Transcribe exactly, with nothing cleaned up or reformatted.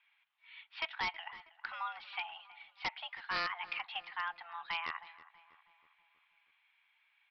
Cette règle, comme on le sait, s'appliquera à la cathédrale de Montréal.